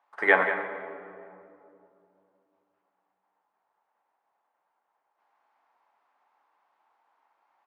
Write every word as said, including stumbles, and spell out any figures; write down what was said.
Gene.